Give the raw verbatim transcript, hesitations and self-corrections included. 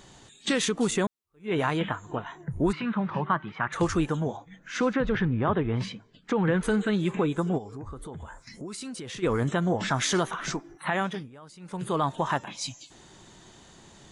这时顾玄和月牙也赶了过来，吴昕从头发底下抽出一个木偶，说这就是女妖的原型。众人纷纷疑惑一个木偶如何作怪。吴昕解释有人在木偶上施了法术，才让这女妖兴风作浪祸害百姓。